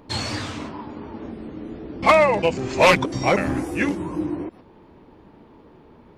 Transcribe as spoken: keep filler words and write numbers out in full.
How the fuck are you?